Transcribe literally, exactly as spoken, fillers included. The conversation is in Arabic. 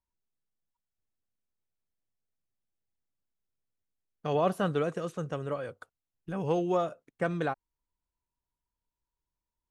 هو ارسنال دلوقتي اصلا انت من رايك لو هو كمل